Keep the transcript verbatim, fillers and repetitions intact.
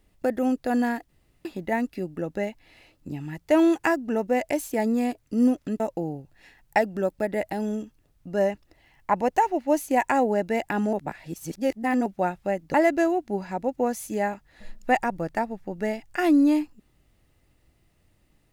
Kpeɖeŋutɔ na Hideaki gblɔ be nyemate ŋu agblɔ be esia nye nu ŋutɔ o. Egblɔ kpe ɖe eŋu be abɔtaƒoƒo sia awɔe be amewo ba hesidanɔƒoa ƒe dɔ alebe wobu habɔbɔ sia ƒe abɔtaƒoƒo be anye